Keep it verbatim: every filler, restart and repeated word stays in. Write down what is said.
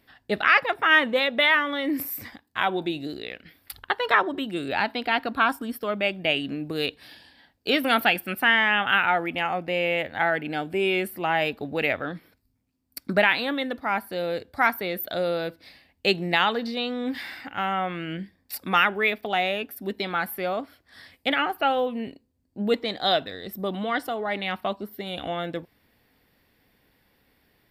If I can find that balance, I will be good. I think I will be good. I think I could possibly start back dating, but it's going to take some time. I already know that. I already know this, like, whatever. But I am in the process process of acknowledging um, my red flags within myself and also within others. But more so right now, focusing on the